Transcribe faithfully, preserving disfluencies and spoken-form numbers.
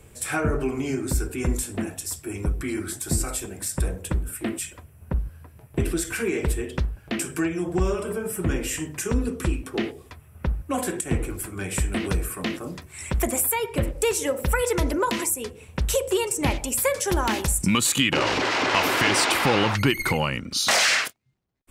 Terrible news that the internet is being abused to such an extent in the future. It was created to bring a world of information to the people, not to take information away from them. For the sake of digital freedom and democracy, keep the internet decentralized. Mosquito, a fist full of bitcoins.